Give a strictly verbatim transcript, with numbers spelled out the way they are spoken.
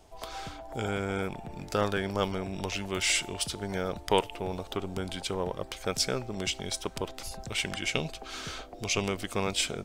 Dalej mamy możliwość ustawienia portu, na którym będzie działała aplikacja. Domyślnie jest to port osiemdziesiąt. Możemy wykonać